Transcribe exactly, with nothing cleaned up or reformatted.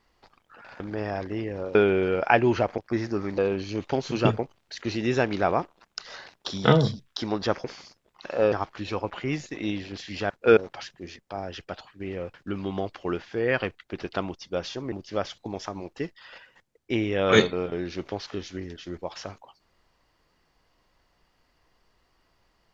Mais aller, euh, aller au Japon, plaisir de venir. Euh, je pense au Ok. Japon, parce que j'ai des amis là-bas qui, Ah, qui, qui m'ont dit Japon euh, à plusieurs reprises et je suis jamais euh, parce que j'ai pas j'ai pas trouvé euh, le moment pour le faire et puis peut-être la motivation, mais la motivation commence à monter et oui. euh, je pense que je vais je vais voir ça quoi.